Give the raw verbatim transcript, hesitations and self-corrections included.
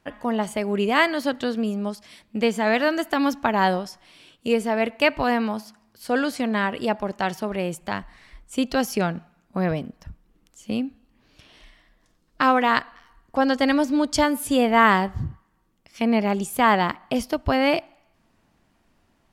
con la seguridad de nosotros mismos, de saber dónde estamos parados y de saber qué podemos solucionar y aportar sobre esta situación o evento, ¿sí? Ahora, cuando tenemos mucha ansiedad generalizada, esto puede